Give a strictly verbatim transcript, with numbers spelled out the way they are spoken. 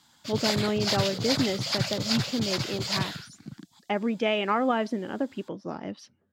multi-million dollar business, but that we can make impacts every day in our lives and in other people's lives.